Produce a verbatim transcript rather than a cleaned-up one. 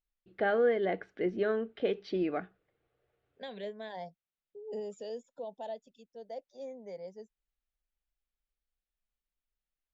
significado de la expresión qué chiva? No, hombre, es madre. Eso es como para chiquitos de kinder. Eso es